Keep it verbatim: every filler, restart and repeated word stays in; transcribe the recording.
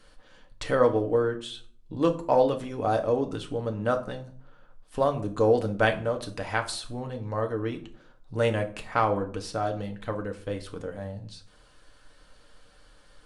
Terrible words. Look, all of you, I owe this woman nothing. Flung the gold and banknotes at the half-swooning Marguerite. Lena cowered beside me and covered her face with her hands.